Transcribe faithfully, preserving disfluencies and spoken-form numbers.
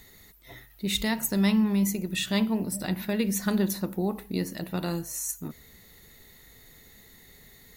Die stärkste mengenmäßige Beschränkung ist ein völliges Handelsverbot, wie es etwa das